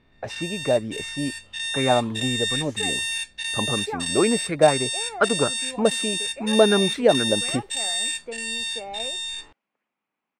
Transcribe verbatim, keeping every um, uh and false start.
ꯑꯁꯤꯒꯤ ꯒꯥꯔꯤ ꯑꯁꯤ ꯀꯌꯥꯝ ꯂꯤꯔꯕꯅꯣꯗꯤ ꯌꯦꯡꯎ꯫ ꯐꯝꯐꯝꯁꯤꯡ ꯂꯣꯏꯅ ꯁꯦꯒꯥꯏꯔꯦ, ꯑꯗꯨꯒ ꯃꯁꯤ ꯃꯅꯝꯁꯨ ꯌꯥꯝꯅ ꯅꯝꯊꯤ꯫